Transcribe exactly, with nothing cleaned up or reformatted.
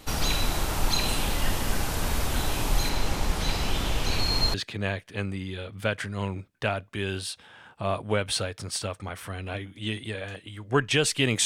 Connect and the uh, veteran owned dot biz uh, websites and stuff, my friend. I, yeah, you, you, we're just getting